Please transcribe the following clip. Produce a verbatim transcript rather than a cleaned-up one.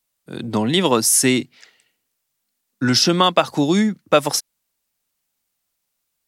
dans le livre, c'est le chemin parcouru, pas forcément